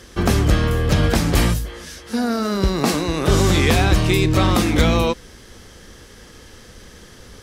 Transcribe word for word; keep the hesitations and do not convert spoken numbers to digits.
Oh, yeah, keep on going.